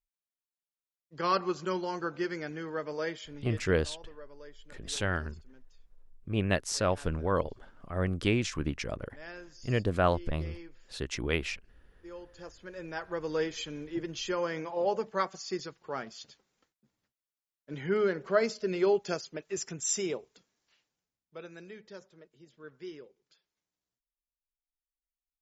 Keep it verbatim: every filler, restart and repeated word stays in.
God was no longer giving a new revelation. He Interest, revelation concern, mean that self and world are engaged with each other in a developing situation. The Old Testament in that revelation, even showing all the prophecies of Christ, and who in Christ in the Old Testament is concealed, but in the New Testament he's revealed.